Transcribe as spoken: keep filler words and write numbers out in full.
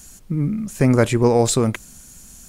thing that you will also